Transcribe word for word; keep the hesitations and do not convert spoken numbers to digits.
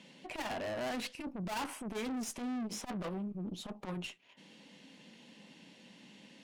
Cara, acho que o bafo deles tem sabão, só pode.